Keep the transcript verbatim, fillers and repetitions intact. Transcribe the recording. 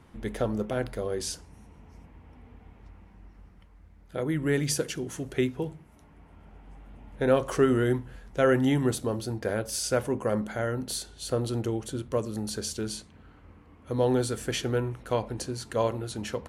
become the bad guys? Are we really such awful people? In our crew room, there are numerous mums and dads, several grandparents, sons and daughters, brothers and sisters. Among us are fishermen, carpenters, gardeners and shopkeepers.